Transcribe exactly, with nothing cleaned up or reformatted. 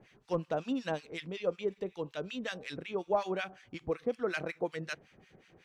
contaminan el medio ambiente, contaminan el río Guaura y, por ejemplo, las recomendaciones